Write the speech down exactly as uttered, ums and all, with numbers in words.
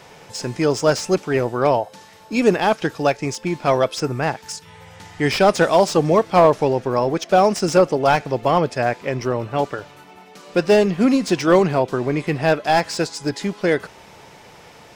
and feels less slippery overall, even after collecting speed power-ups to the max. Your shots are also more powerful overall, which balances out the lack of a bomb attack and drone helper. But then, who needs a drone helper when you can have access to the two-player